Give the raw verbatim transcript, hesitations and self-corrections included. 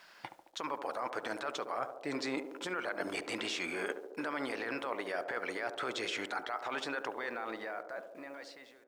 Chompa Potang Potenta Choba, Tinzi, Junula meeting issue, Namanya Lendolia, Peblia, Toje Shutanta, Hallucin the Towe Nalia, that Nenga Shishu.